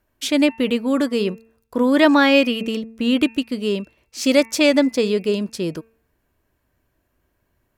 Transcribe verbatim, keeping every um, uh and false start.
ഷ്യനെ പിടികൂടുകയും ക്രൂരമായ രീതിയിൽ പീഡിപ്പിക്കുകയും ശിരച്ഛേദം ചെയ്യുകയും ചെയ്തു.